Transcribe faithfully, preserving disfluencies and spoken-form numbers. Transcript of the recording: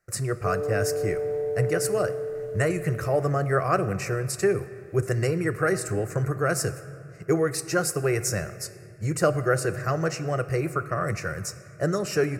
It's in your podcast queue. And guess what? Now you can call them on your auto insurance too, with the Name Your Price tool from Progressive. It works just the way it sounds. You tell Progressive how much you want to pay for car insurance, and they'll show you